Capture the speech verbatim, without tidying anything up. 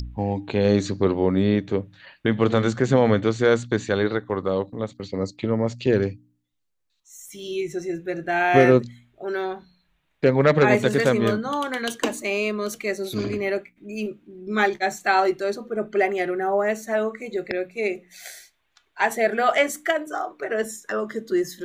Ok, súper bonito. Lo importante es que ese momento sea especial y recordado con las personas que uno más quiere. Sí, eso sí es verdad. Pero Uno, tengo una a pregunta veces que decimos, también, no, no nos casemos, que eso es un sí, dinero y- mal gastado y todo eso, pero planear una boda es algo que yo creo que hacerlo es cansado, pero es algo que tú disfrutas.